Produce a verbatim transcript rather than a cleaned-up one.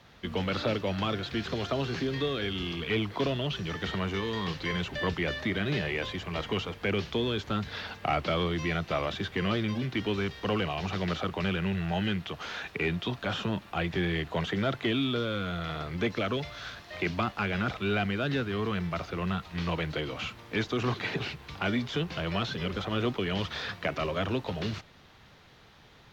Conversar con Mark Spitz, como estamos diciendo, el, el crono, señor Quesamayo, tiene su propia tiranía y así son las cosas, pero todo está atado y bien atado, así es que no hay ningún tipo de problema. Vamos a conversar con él en un momento. En todo caso, hay que consignar que él uh, declaró que va a ganar la medalla de oro en Barcelona noventa y dos. Esto es lo que él ha dicho. Además, señor Quesamayo, podríamos catalogarlo como un